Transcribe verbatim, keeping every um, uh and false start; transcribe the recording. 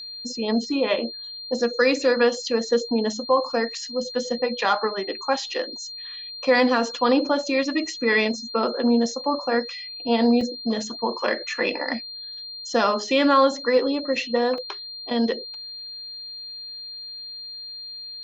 C M C A is a free service to assist municipal clerks with specific job-related questions. Karen has twenty plus years of experience as both a municipal clerk and municipal clerk trainer. So C M L is greatly appreciative and